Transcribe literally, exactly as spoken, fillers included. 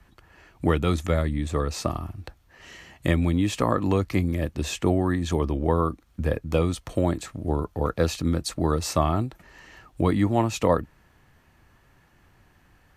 where those values are assigned. And when you start looking at the stories or the work that those points were or estimates were assigned, what you want to start